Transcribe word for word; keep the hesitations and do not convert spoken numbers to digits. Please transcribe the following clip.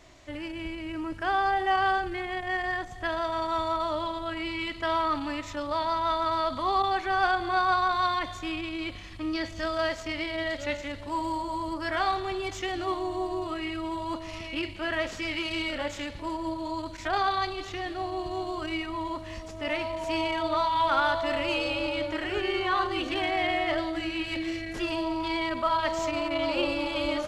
Каля места, ой, там и шла Божа Мати, несла свечечку громничную и просвирочку пшаничную, стректила три, три ангелы, ті не бачили